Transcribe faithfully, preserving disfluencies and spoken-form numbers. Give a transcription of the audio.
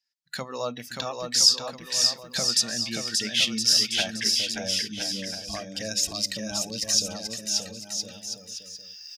Covered a lot of different covered topics. Covered, topics. Covered, covered some N B A predictions. Patrick has a podcast that he's come out with. So, so, so, so, so.